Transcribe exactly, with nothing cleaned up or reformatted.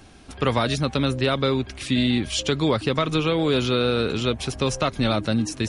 wprowadzić, natomiast diabeł tkwi w szczegółach. Ja bardzo żałuję, że, że przez te ostatnie lata nic z tej